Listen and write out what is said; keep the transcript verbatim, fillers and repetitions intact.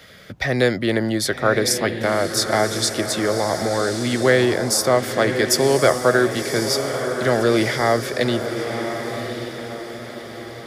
Pendant being a music artist like that uh, just gives you a lot more leeway and stuff. Like, it's a little bit harder because you don't really have any